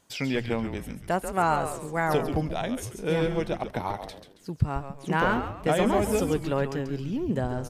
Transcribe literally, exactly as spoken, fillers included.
Das ist schon die Erklärung gewesen. Das war's. Wow. So, Punkt eins, äh, ja. heute abgehakt. Super. Super. Na, der Sommer ist zurück, Leute. Wir lieben das.